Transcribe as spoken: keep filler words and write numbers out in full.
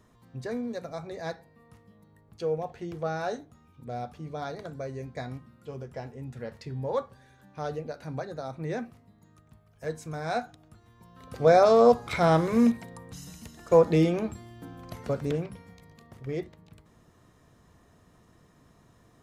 Chẳng nhận được này ách cho mà py và py nhé làm bài dân cắn cho được can interactive mode hai dân đã tham bái nhận được này it's smart welcome coding coding with